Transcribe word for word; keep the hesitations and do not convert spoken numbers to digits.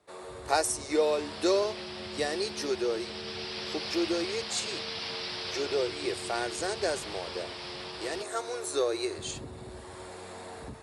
پس یالدا یعنی جدایی. خب جدایی چی؟ جدایی فرزند از مادر، یعنی همون زایش.